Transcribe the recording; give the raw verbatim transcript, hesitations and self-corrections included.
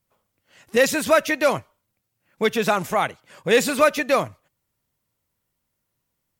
This is what you're doing, which is on Friday. This is what you're doing.